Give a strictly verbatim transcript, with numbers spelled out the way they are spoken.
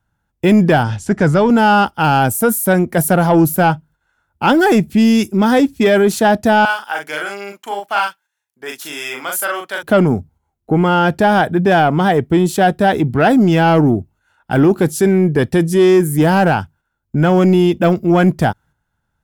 inda suka zauna a sassan ƙasar Hausa. An haifi mahaifiyar Shata a garin Tofa da ke masarautar Kano, kuma ta haɗu da mahaifin Shata Ibrahim Yaro a lokacin da ta je ziyara na wani ɗan uwanta.